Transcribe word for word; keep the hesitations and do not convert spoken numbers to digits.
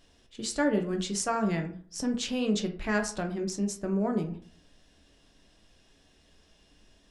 She started when she saw him. Some change had passed on him since the morning.